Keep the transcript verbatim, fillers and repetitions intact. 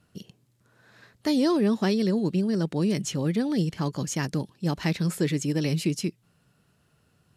但也有人怀疑刘武斌为了博眼球扔了一条狗下洞，要拍成四十集的连续剧。